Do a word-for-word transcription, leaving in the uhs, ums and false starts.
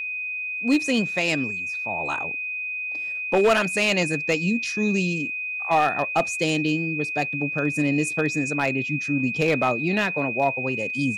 we've seen families fall out. But what I'm saying is if that you truly are an upstanding, respectable person, and this person is somebody that you truly care about, you're not going to walk away that easy.